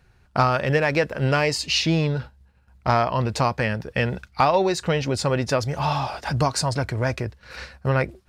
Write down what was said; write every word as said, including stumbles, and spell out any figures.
Uh, and then I get a nice sheen uh, on the top end. And I always cringe when somebody tells me, oh, that box sounds like a record. I'm like,